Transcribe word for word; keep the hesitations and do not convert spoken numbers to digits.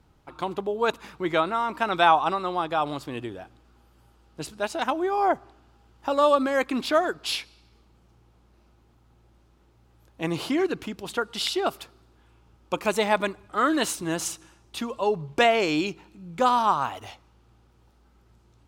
comfortable with, we go, no, I'm kind of out. I don't know why God wants me to do that. That's, that's how we are. Hello, American church. And here the people start to shift because they have an earnestness to obey God.